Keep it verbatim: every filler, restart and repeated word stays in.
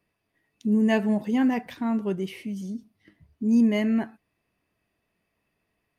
Nous n'avons rien à craindre des fusils, ni même